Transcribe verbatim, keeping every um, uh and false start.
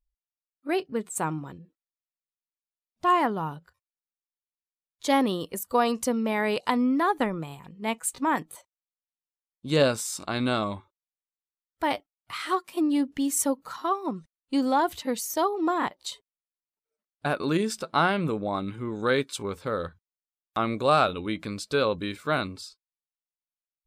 Rate with someone. Dialogue. Jenny is going to marry another man next month. Yes, I know. But how can you be so calm? You loved her so much. At least I'm the one who rates with her. I'm glad we can still be friends.